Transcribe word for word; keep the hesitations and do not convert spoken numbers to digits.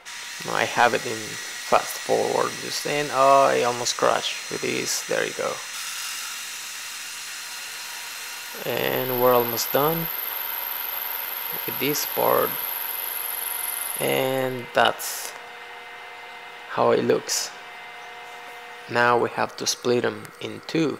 I have it in fast forward just then. Oh, I almost crashed with this. There you go. And we're almost done with this part, and that's how it looks. Now we have to split them in two.